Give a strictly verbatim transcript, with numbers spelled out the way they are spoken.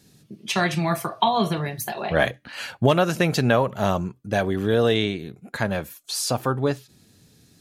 charge more for all of the rooms that way. Right. One other thing to note um, that we really kind of suffered with